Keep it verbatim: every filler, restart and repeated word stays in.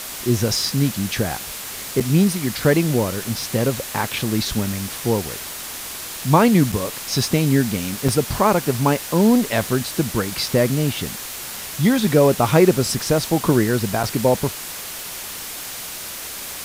is a sneaky trap. It means that you're treading water instead of actually swimming forward. My new book, Sustain Your Game, is a product of my own efforts to break stagnation. Years ago, at the height of a successful career as a basketball professional,